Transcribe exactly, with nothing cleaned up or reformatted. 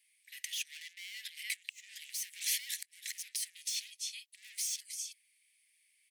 L'attachement à la mer, la culture et le savoir-faire que représente ce métier dédié, mais aussi aussi